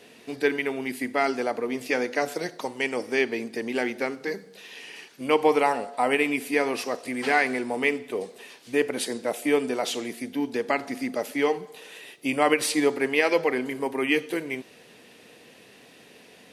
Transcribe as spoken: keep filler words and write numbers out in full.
un término municipal de la provincia de Cáceres con menos de veinte mil habitantes. No podrán haber iniciado su actividad en el momento de presentación de la solicitud de participación y no haber sido premiado por el mismo proyecto en ningún